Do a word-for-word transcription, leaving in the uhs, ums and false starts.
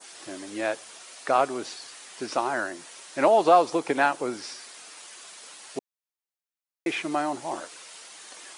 him. And yet, God was desiring. And all I was looking at was of my own heart.